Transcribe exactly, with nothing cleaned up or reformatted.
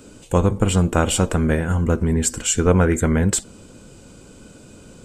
Poden presentar-se també amb l'administració de medicaments